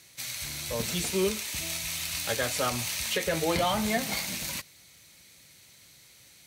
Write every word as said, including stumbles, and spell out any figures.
So a teaspoon. I got some chicken bouillon here.